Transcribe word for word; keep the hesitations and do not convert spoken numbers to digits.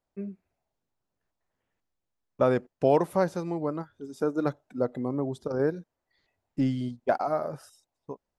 Mm. La de Porfa, esa es muy buena. Esa es de la, la que más me gusta de él. Y ya.